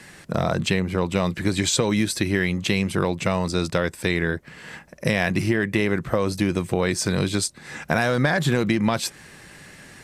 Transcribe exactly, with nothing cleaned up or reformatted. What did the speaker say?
uh, James Earl Jones, because you're so used to hearing James Earl Jones as Darth Vader, and to hear David Prowse do the voice, and it was just, and I imagine it would be much